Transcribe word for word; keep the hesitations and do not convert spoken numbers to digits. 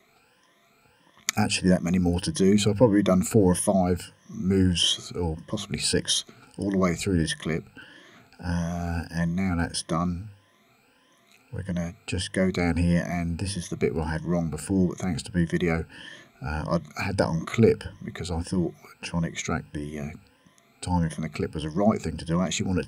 actually that many more to do, so I've probably done four or five moves, or possibly six, all the way through this clip. Uh, and now that's done, we're going to just go down here, and this is the bit where I had wrong before, but thanks to BVideo, uh, I had that on clip because I thought trying to extract the uh, timing from the clip was the right thing to do. I actually want to